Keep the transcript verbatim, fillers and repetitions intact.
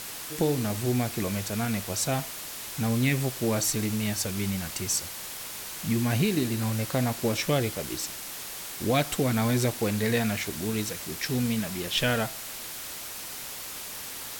upepo unavuma kilomita nane kwa saa na unyevu kuwa asilimia sabini na tisa. Juma hili linaonekana kuwa shwari kabisa. Watu wanaweza kuendelea na shughuli za kiuchumi na biashara